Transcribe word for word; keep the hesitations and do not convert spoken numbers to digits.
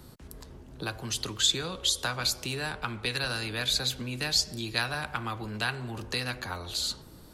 La construcció està bastida amb pedra de diverses mides lligada amb abundant morter de calç.